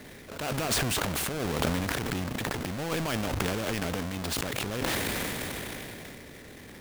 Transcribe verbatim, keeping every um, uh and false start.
that that's who's come forward. I mean, it could be it could be more. It might not be. I don't, you know, I don't mean to speculate.